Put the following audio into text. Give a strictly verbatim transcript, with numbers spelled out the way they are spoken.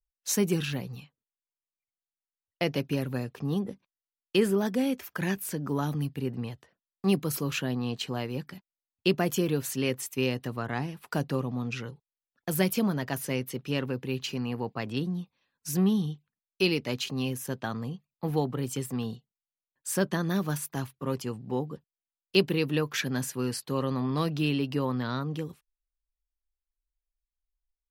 Содержание. Эта первая книга излагает вкратце главный предмет — непослушание человека и потерю вследствие этого рая, в котором он жил. Затем она касается первой причины его падения — змеи, или точнее сатаны в образе змеи. Сатана, восстав против Бога и привлекши на свою сторону многие легионы ангелов,